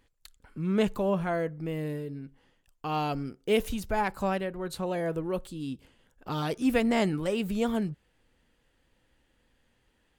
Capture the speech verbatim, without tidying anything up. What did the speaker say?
Mecole Hardman, um, if he's back, Clyde Edwards-Helaire, the rookie. Uh, even then, Le'Veon